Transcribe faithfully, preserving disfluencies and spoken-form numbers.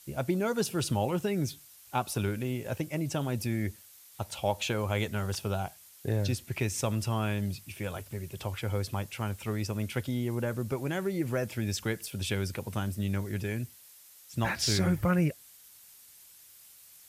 I'd be nervous for smaller things. Absolutely. I think anytime I do a talk show, I get nervous for that. Yeah. Just because sometimes you feel like maybe the talk show host might try to throw you something tricky or whatever. But whenever you've read through the scripts for the shows a couple of times and you know what you're doing, it's not That's too... so funny.